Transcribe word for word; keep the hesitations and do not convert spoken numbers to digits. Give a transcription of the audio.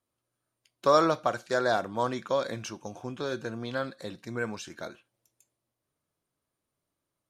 Todos los parciales armónicos en su conjunto determinan el timbre musical.